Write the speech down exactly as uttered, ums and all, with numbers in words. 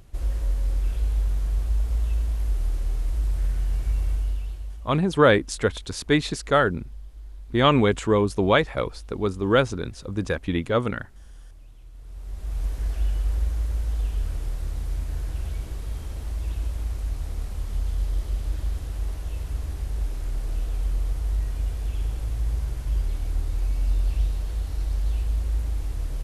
On his right stretched a spacious garden, beyond which rose the White House that was the residence of the deputy governor.